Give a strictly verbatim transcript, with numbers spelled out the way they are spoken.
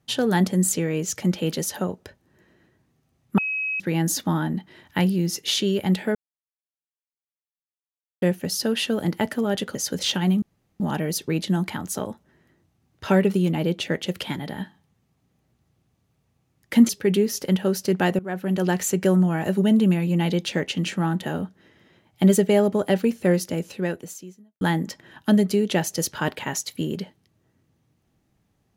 special Lenten series, Contagious Hope. My name is Brianne Swan. I use she and her for social and ecological with Shining Waters Regional Council, part of the United Church of Canada. It's produced and hosted by the Reverend Alexa Gilmore of Windermere United Church in Toronto, and is available every Thursday throughout the season of Lent on the Do Justice podcast feed.